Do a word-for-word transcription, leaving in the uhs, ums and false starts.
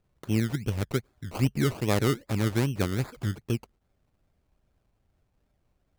Gehen Sie bitte G P S-Radar Amazon Journalist und